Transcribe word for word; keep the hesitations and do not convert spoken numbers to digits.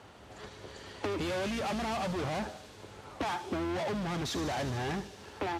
هي ولي أمرها أبوها وأمها مسؤولة عنها